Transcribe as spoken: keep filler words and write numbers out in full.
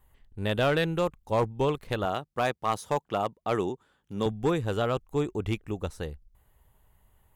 নেদাৰলেণ্ডত korfball খেলা প্ৰায় পাঁচশ ক্লাব আৰু নব্বৈ হাজাৰতকৈ অধিক লোক আছে।